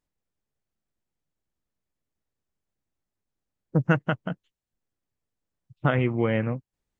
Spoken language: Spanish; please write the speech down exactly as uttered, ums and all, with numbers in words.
Ay, bueno.